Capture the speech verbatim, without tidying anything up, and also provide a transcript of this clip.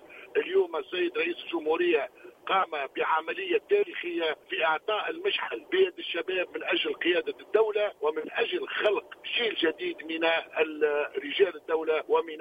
اليوم السيد رئيس الجمهورية قام بعملية تاريخية في إعطاء المشعل بيد الشباب من أجل قيادة الدولة ومن أجل خلق جيل جديد من رجال الدولة ومن